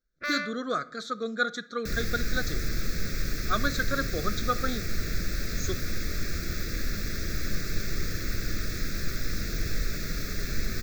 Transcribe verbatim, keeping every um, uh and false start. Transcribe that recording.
ସେ ଦୂରରୁ ଆକାଶ ଗଙ୍ଗାର ଚିତ୍ର ଉଠାଇ ପାରିଥିଲା ଯେ ଆମେ ସେଠାରେ ପହଞ୍ଚିବା ପାଇଁ